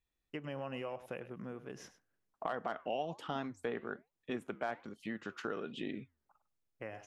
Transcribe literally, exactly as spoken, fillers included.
Give me one of your favorite movies. All right, my all-time favorite is the Back to the Future trilogy. Yes.